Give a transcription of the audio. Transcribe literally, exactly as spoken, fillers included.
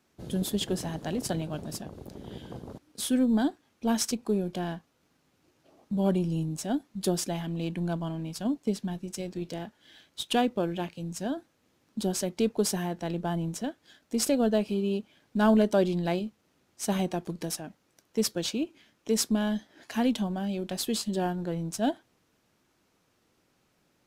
जुन स्विचको सहायताले चल्ने गर्दछ। सुरुमा प्लास्टिकको एउटा बडी लिन्छ जसलाई हामीले ढुङ्गा बनाउने छौं। त्यसमाथि चाहिँ दुईटा स्ट्राइपहरु राखिन्छ जसलाई टेपको सहायताले बाँधिन्छ। त्यसले गर्दाखेरि नाउलाई तैरिनलाई सहायता पुग्दछ। त्यसपछि त्यसमा खाली ठाउँमा एउटा स्विच जडान गरिन्छ।